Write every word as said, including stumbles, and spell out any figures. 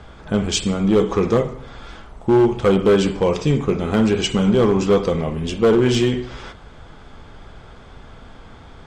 هم هشمندی کردان کو تایبه پارتی کردن هم هشمندی روجلات نابین جبر ویجی